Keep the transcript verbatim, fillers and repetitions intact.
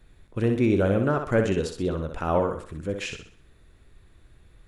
But indeed I am not prejudiced beyond the power of conviction.